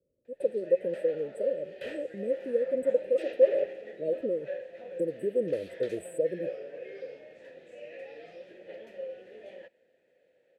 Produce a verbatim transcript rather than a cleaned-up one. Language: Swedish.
You could be looking for a new job, or might be open to the perfect role, like me. In a given month, over seventy...